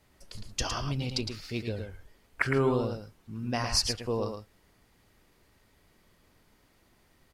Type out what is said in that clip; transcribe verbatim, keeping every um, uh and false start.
The dominating figure, cruel, masterful.